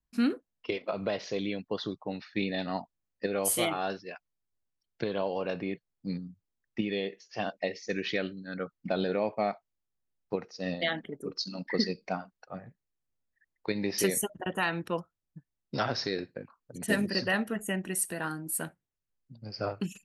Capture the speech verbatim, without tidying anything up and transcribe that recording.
Mhm. che vabbè sei lì un po' sul confine, no? Sì. Europa-Asia, però ora di- mh, dire se- essere usciti dall'Euro- dall'Europa E forse, anche tu. forse non così tanto, eh. Quindi C'è sì, sempre tempo, no, sì, è vero, è sempre verissimo, tempo e sempre speranza. esatto.